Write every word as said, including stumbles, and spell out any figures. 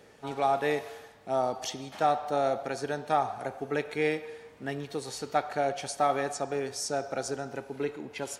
Vlády přivítat prezidenta republiky. Není to zase tak častá věc, aby se prezident republiky účastnil